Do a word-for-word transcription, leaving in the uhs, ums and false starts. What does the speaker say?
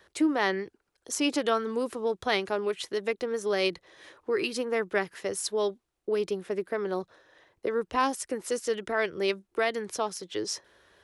Two men, seated on the movable plank on which the victim is laid, were eating their breakfasts while waiting for the criminal. The repast consisted apparently of bread and sausages.